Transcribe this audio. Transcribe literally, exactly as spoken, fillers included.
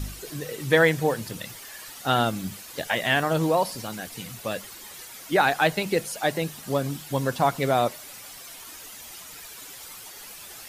very important to me. Um, I, and I don't know who else is on that team, but yeah, I, I think it's, I think when, when we're talking about